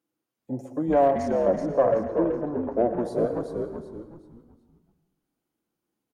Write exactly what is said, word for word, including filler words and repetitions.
Im Frühjahr sieht man überall Tulpen und Krokusse.